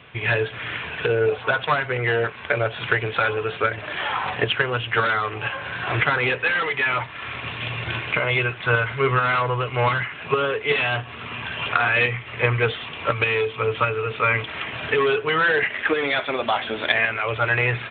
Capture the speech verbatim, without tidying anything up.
Guys, uh, that's my finger, and that's the freaking size of this thing. It's pretty much drowned. I'm trying to get, there we go. Trying to get it to move around a little bit more. But yeah, I am just amazed by the size of this thing. It was, we were cleaning out some of the boxes, and I was underneath.